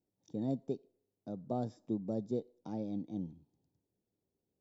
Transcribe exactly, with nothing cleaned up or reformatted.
can I take a bus to Budget I N N